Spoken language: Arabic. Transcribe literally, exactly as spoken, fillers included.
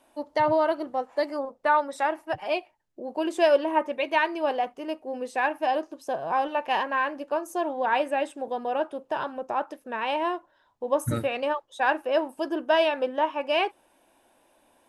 وبتاع، هو راجل بلطجي وبتاع ومش عارفه ايه. وكل شويه يقول لها هتبعدي عني ولا اقتلك ومش عارفه. قالت له بس اقول لك انا عندي كانسر وعايزه اعيش مغامرات وبتاع. قام متعاطف معاها وبص في عينيها ومش عارفه ايه، وفضل بقى يعمل لها حاجات.